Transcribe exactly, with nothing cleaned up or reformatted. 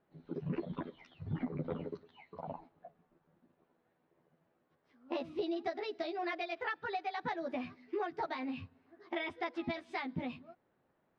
È finito dritto in una delle trappole della palude. Molto bene. Restaci per sempre.